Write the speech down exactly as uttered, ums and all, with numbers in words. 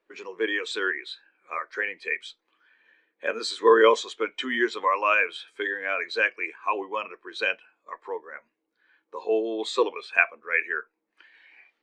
original video series, our training tapes. And this is where we also spent two years of our lives figuring out exactly how we wanted to present our program. The whole syllabus happened right here.